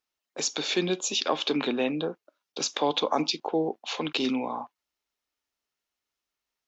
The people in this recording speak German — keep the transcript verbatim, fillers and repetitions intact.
Es befindet sich auf dem Gelände des Porto Antico von Genua.